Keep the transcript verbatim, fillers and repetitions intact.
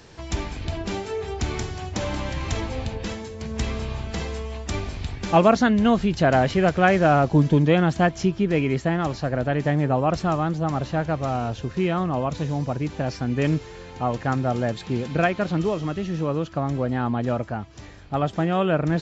El Barça no fitxarà, així de clar i de contundent ha estat Txiki Begiristain, el secretari tècnic del Barça, abans de marxar cap a Sofia, on el Barça juga un partit transcendent al camp del Levski. Rijkaard s'endú els mateixos jugadors que van guanyar a Mallorca. A l'Espanyol, Ernesto